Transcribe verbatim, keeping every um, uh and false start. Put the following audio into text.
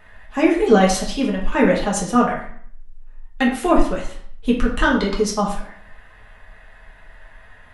I realized that even a pirate has his honor, and forthwith he propounded his offer.